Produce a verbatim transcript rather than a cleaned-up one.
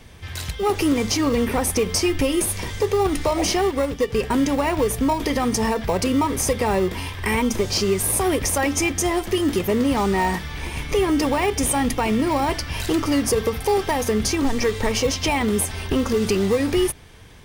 Rocking the jewel-encrusted two-piece, the blonde bombshell wrote that the underwear was moulded onto her body months ago, and that she is so excited to have been given the honour. The underwear, designed by Muad, includes over four thousand two hundred precious gems, including rubies,